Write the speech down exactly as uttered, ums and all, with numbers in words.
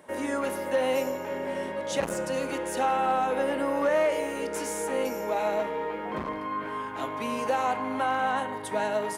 You a thing, just a guitar and a way to sing. Well, I'll be that man who dwells